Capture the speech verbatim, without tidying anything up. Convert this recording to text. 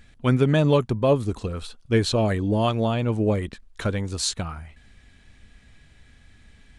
When the men looked above the cliffs, they saw a long line of white cutting the sky.